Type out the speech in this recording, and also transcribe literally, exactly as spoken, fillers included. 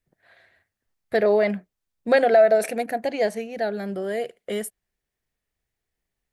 Pero bueno, bueno, la verdad es que me encantaría seguir hablando de esto.